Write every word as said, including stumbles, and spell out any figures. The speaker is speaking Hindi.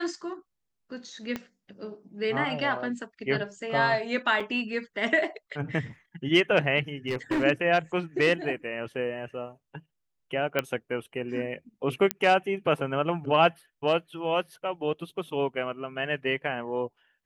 उसको? कुछ गिफ्ट अ, देना है हाँ क्या यार, अपन सबकी गिफ्ट तरफ से, का। या ये पार्टी गिफ्ट है? ये तो है ही गिफ्ट, वैसे यार कुछ दे देते हैं उसे ऐसा। क्या कर सकते हैं उसके लिए। उसको क्या चीज पसंद है, मतलब वॉच वॉच वॉच का बहुत उसको शौक है, मतलब मैंने देखा है वो